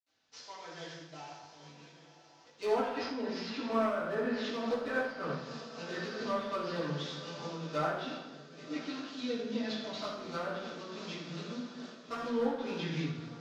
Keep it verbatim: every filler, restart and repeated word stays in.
Forma de ajudar. Eu acho que sim, existe uma, deve existir uma cooperação entre aquilo que nós fazemos em comunidade e aquilo que é minha responsabilidade enquanto indivíduo para um outro indivíduo.